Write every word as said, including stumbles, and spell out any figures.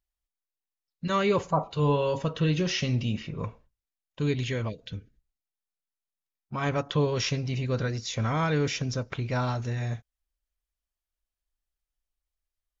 No, io ho fatto, ho fatto liceo scientifico. Tu che liceo hai fatto? Ma hai fatto scientifico tradizionale o scienze applicate?